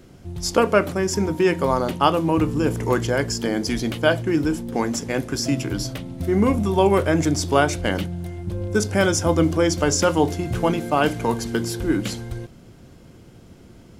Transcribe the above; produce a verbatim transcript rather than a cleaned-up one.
Start by placing the vehicle on an automotive lift or jack stands using factory lift points and procedures. Remove the lower engine splash pan. This pan is held in place by several T twenty-five Torx bit screws.